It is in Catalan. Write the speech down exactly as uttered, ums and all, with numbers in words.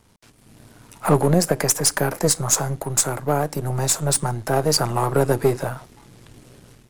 Algunes d'aquestes cartes no s'han conservat i només són esmentades en l'obra de Beda.